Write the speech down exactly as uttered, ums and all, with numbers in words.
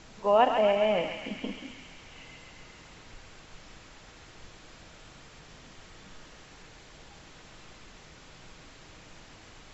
Agora é.